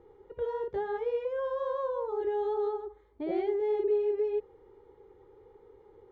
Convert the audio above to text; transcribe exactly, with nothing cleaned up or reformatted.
Plata y oro es de mi vida.